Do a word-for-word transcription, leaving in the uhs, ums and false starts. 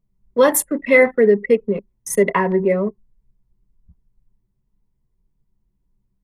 "Let's prepare for the picnic," said Abigail.